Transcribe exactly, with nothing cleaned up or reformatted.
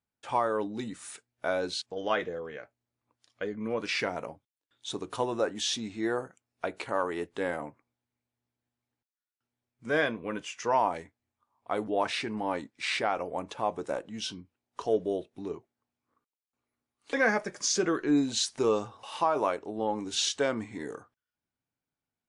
entire leaf as the light area. I ignore the shadow. So the color that you see here, I carry it down. Then, when it's dry, I wash in my shadow on top of that using cobalt blue. The thing I have to consider is the highlight along the stem here.